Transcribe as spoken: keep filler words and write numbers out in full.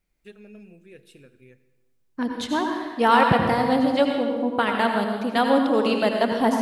मुझे तो मतलब मूवी अच्छी लग रही है। अच्छा। यार पता है वैसे जो कुंग फू पांडा वन थी ना वो थोड़ी मतलब हंस